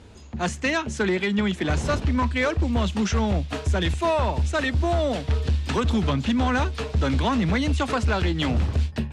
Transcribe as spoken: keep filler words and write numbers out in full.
Aster, sur les réunions, il fait la sauce piment créole pour mange-bouchon. Ça l'est fort, ça l'est bon. Retrouve Bonne Piment là, dans une grande et moyenne surface La Réunion.